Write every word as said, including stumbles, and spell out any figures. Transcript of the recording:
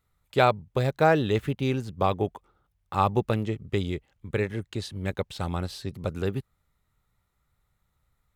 کیٛاہ بہٕ ہیٚکا لیٖفی ٹیلز باغُک آبہٕ پنٛبچھ بییٚہِ بریٚنڑ کِس میکَپ سامانس سۭتۍ بدلٲوَتھ؟